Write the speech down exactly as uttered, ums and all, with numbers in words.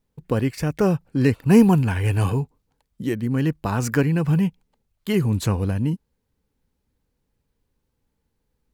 परीक्षा त लेख्नै मन लागेन हौ। यदि मैले पास गरिनँ भने के हुन्छ होला नि?